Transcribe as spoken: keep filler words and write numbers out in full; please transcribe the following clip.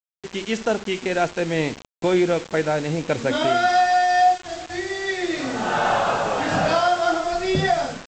कि इस तरक्की के रास्ते में कोई रोक पैदा नहीं कर सकती।